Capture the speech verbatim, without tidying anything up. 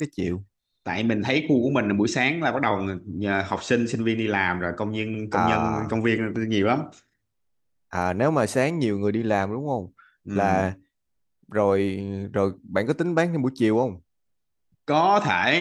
cái chịu. Tại mình thấy khu của mình là buổi sáng là bắt đầu nhờ học sinh sinh viên đi làm rồi, công nhân công nhân À, công viên nhiều lắm. à nếu mà sáng nhiều người đi làm đúng không? Ừ. Là rồi rồi bạn có tính bán thêm buổi chiều không? Có thể